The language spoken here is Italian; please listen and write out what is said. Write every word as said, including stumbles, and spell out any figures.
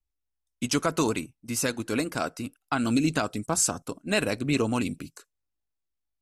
I giocatori di seguito elencati hanno militato in passato nel Rugby Roma Olympic.